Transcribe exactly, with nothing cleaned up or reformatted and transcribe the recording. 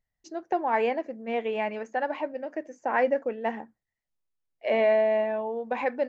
مش نكتة معينة في دماغي يعني، بس أنا بحب نكت الصعايدة كلها. أه وبحب